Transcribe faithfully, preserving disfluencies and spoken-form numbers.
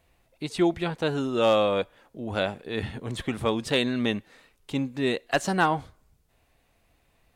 etiopier, der hedder, uha, øh, undskyld for udtalen, men Kinde Atanau.